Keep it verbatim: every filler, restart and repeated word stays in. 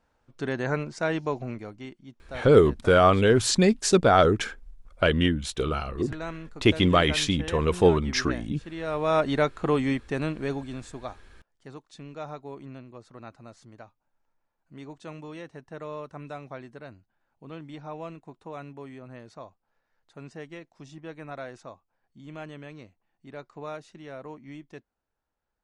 Hope there are no snakes about, I mused aloud, taking my seat on a fallen tree. 시리아와 이라크로 유입되는 외국인 수가 계속 증가하고 있는 것으로 나타났습니다. 미국 정부의 대테러 담당 관리들은 오늘 미 하원 국토안보위원회에서 전 세계 구십여 개 나라에서 이만여 명이 이라크와 시리아로 유입됐